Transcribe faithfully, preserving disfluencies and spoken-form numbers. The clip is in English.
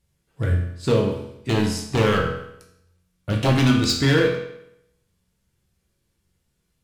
Right. So is there a giving of the Spirit